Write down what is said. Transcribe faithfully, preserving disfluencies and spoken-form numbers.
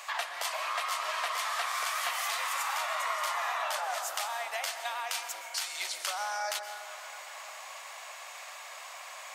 It's Friday night. It's Friday.